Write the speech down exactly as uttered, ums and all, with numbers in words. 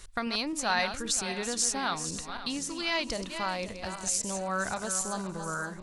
From the inside proceeded a sound, easily identified as the snore of a slumberer.